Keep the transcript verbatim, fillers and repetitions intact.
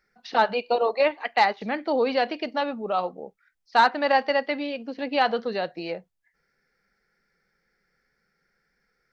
शादी करोगे अटैचमेंट तो हो ही जाती, कितना भी बुरा हो वो, साथ में रहते रहते भी एक दूसरे की आदत हो जाती है।